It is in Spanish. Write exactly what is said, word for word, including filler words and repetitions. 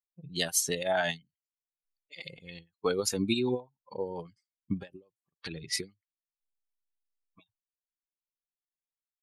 ya sea en eh, juegos en vivo o verlo por televisión.